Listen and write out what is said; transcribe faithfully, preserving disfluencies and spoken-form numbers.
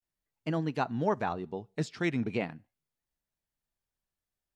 and only got more valuable as trading began.